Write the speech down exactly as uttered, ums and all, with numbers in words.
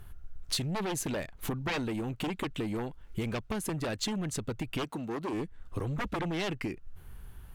சின்ன வயசுல ஃபுட்பால்லயும் கிரிக்கெட்லயும் எங்க அப்பா செஞ்ச அச்சீவ்மெண்ட்ஸ பத்தி கேட்கும்போது ரொம்ப பெருமையா இருக்கு.